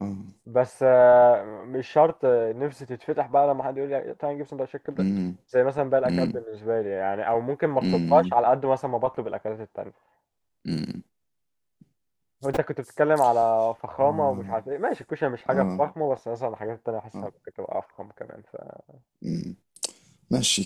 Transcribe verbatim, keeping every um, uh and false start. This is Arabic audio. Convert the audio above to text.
اه. بس آه، مش شرط آه، نفسي تتفتح بقى لما حد يقول لي تعالى نجيب سندوتشات كبده، امم. زي مثلا باقي الاكلات امم. بالنسبه لي يعني، او ممكن ما اطلبهاش امم. على قد مثلا ما بطلب الاكلات التانية. امم. وانت كنت بتتكلم على فخامه ومش اه. عارف ايه، ماشي الكشري مش حاجه اه. فخمه، بس مثلا الحاجات التانية حاسسها اه. ممكن تبقى افخم كمان ف. امم. ماشي.